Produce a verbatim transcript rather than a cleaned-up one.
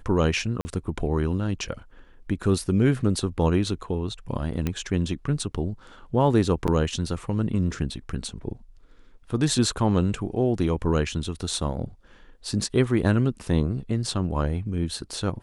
operation of the corporeal nature, because the movements of bodies are caused by an extrinsic principle, while these operations are from an intrinsic principle. For this is common to all the operations of the soul, since every animate thing in some way moves itself.